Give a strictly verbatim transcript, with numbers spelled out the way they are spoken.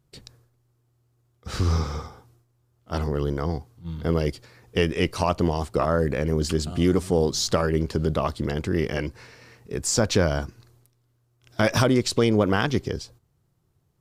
I don't really know. Mm. And like, it, it caught them off guard, and it was this beautiful starting to the documentary. And it's such a, how do you explain what magic is?